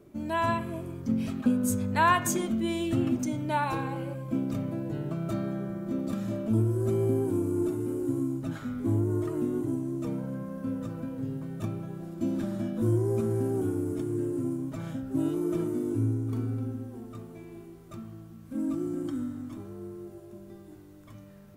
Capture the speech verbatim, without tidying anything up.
Night, it's not to be denied.